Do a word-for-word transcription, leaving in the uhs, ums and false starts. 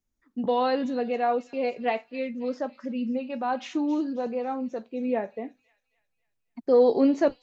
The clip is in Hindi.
बॉल्स वगैरह, उसके रैकेट, वो सब खरीदने के बाद शूज वगैरह उन सब के भी आते हैं। तो उन सब